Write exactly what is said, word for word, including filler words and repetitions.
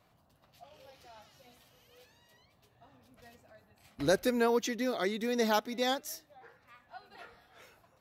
Let them know what you're doing. Are you doing the happy dance?